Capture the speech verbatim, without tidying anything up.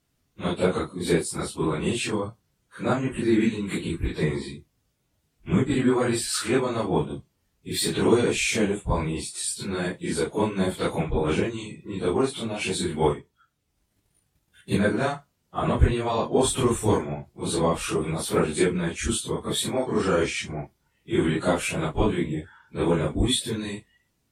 Но так как взять с нас было нечего, к нам не предъявили никаких претензий. Мы перебивались с хлеба на воду, и все трое ощущали вполне естественное и законное в таком положении недовольство нашей судьбой. Иногда оно принимало острую форму, вызывавшую в нас враждебное чувство ко всему окружающему и увлекавшее на подвиги довольно буйственные